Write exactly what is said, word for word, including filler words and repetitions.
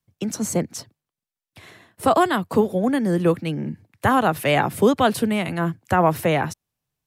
interessant. For under coronanedlukningen, der var der færre fodboldturneringer, der var færre